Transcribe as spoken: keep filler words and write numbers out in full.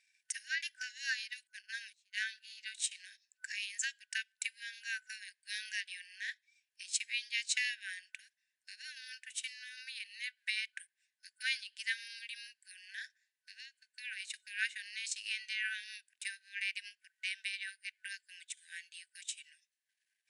Tewali kawaayiro konna mu kirangiriro kino kayinza kutaputtibwa ng'akawa eggwanga lyonna, ekibinja ky'abantu oba omuntu kinnoomu yenna ebbeetu okwenyigira mu mulimu gwonna oba okukola ekikolwa kyonna ekigendererwamu okutyoboola erimu ku ddembe eryogeddwako mu kiwandiiko kino.